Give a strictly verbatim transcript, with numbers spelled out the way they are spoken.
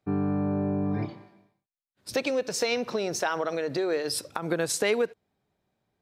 Sticking with the same clean sound, what I'm going to do is I'm going to stay with